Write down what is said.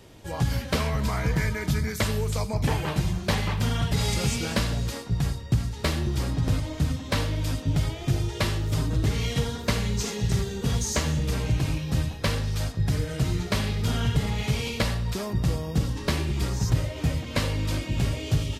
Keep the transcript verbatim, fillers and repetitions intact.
You're my energy, the source of my power. Just like that.